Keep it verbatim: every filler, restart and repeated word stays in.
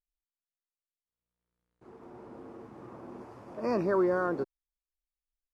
And here we are on